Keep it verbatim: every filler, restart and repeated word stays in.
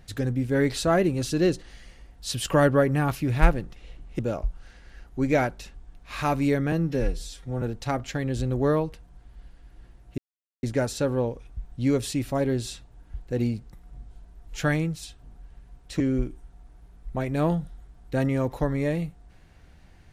It's going to be very exciting. Yes, it is. Subscribe right now if you haven't. Hit the bell. We got Javier Mendez, one of the top trainers in the world. He's got several U F C fighters that he trains. Two might know, Daniel Cormier,